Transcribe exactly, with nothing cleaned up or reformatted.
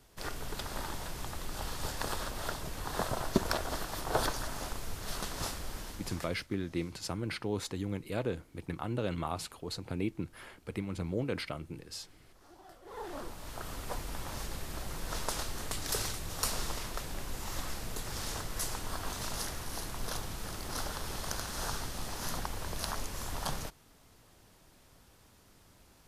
Wie zum Beispiel dem Zusammenstoß der jungen Erde mit einem anderen marsgroßen Planeten, bei dem unser Mond entstanden ist.